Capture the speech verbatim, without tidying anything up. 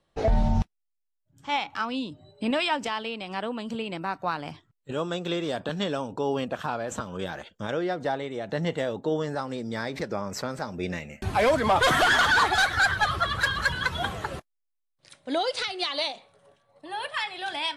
Hey, Awi, you know your jolly and I don't make clean and backwale. You don't make lady at ten long go in to have a sound we are. I don't have jolly at ten hill going down in my if you don't swan sound benign. I owed him up. Blow tiny ale. Blow tiny little lamb.